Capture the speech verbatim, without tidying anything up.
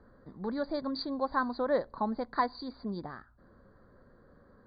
무료 세금 신고 사무소를 검색할 수 있습니다.